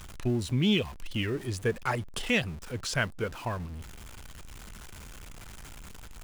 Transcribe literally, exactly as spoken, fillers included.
pulls me up here is that I can't accept that harmony.